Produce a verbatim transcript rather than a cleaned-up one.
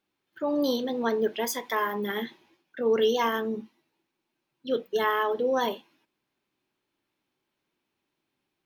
พรุ่งนี้เป็นวันหยุดราชการนะ รู้ริยัง หยุดยาวด้วย